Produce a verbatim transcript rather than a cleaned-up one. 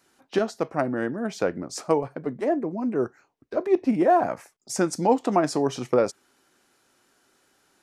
just the primary mirror segment. So I began to wonder, W T F? Since most of my sources for that